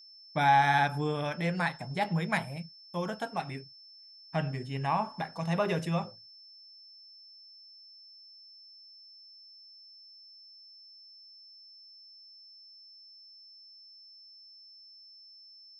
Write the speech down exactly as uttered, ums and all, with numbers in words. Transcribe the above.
và vừa đem lại cảm giác mới mẻ. Tôi rất thích loại biểu hình biểu diễn đó, bạn có thấy bao giờ chưa?